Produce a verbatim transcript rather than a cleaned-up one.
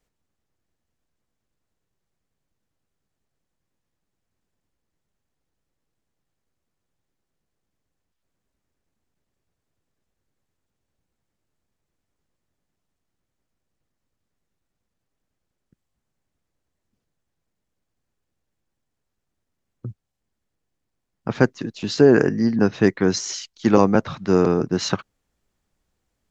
En fait, tu, tu sais, l'île ne fait que six kilomètres de, de